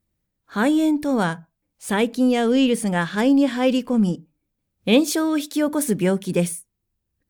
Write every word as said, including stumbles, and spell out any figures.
肺炎とは、細菌やウイルスが肺に入り込み、炎症を引き起こす病気です。